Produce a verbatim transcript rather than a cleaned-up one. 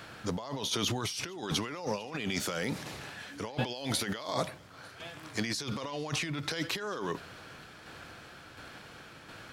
The Bible says we're stewards. We don't own anything. It all belongs to God. And he says, but I want you to take care of it.